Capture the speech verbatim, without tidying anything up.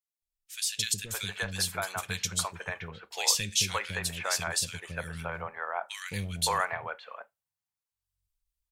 For suggested phone numbers for confidential support, please see the show notes of this episode on your app or on our website.